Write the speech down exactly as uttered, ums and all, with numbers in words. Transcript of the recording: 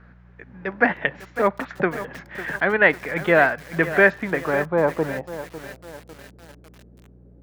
The best, of course the best. I mean like okay lah, the best thing that could ever happen is